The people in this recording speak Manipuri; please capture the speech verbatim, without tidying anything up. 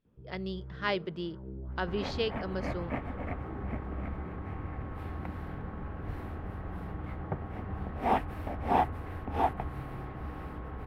ꯑꯅꯤ ꯍꯥꯏꯕꯗꯤ ꯑꯚꯤꯁꯦꯛ ꯑꯃꯁꯨꯡ